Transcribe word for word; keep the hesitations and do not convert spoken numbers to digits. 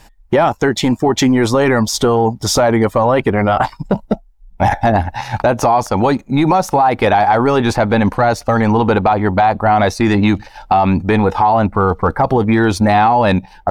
yeah, thirteen, fourteen years later, I'm still deciding if I like it or not. That's awesome. Well, you must like it. I, I really just have been impressed learning a little bit about your background. I see that you've um, been with Holland for, for a couple of years now and